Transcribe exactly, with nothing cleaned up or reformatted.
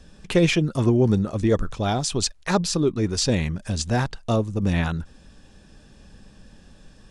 The education of the woman of the upper class was absolutely the same as that of the man.